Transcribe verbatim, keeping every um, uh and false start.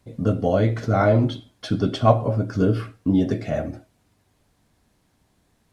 The boy climbed to the top of a cliff near the camp.